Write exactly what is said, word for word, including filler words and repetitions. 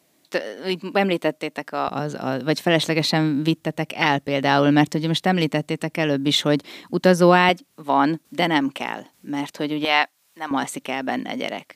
Említettétek, az, az, vagy feleslegesen vittetek el például, mert hogy most említettétek előbb is, hogy utazóágy van, de nem kell, mert hogy ugye nem alszik el benne a gyerek.